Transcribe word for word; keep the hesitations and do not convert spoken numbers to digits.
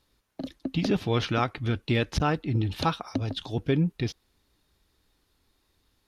Dieser Vorschlag wird derzeit in den Facharbeitsgruppen des